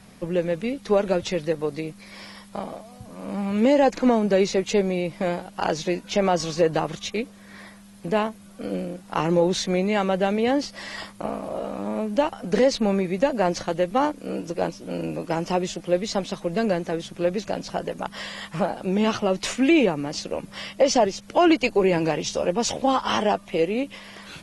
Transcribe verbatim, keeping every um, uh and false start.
პრობლემები თუ არ გავჩერდებოდი. მე რა თქმა უნდა ისევ ჩემი აზრი, ჩემ აზრზე დავრჩი და არ მოусმინი ამ ადამიანს და დღეს მომივიდა განცხადება განთავისუფლების სამსახურიდან განთავისუფლების განცხადება. მე ახლა ვთვლი ამას, რომ ეს არის პოლიტიკური ანგარიშწორება, სხვა არაფერი